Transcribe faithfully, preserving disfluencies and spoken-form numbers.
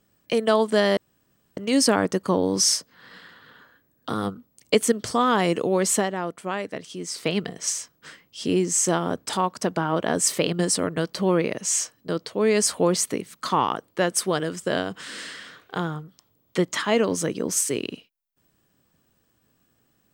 in all the news articles, um, it's implied or said outright that he's famous. He's uh, talked about as famous or notorious. Notorious horse thief caught. That's one of the um, the titles that you'll see.